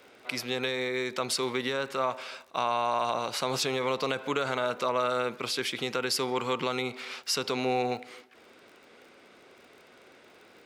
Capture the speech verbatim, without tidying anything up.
Jaký změny tam jsou vidět a, a samozřejmě ono to nepůjde hned, ale prostě všichni tady jsou odhodlaní se tomu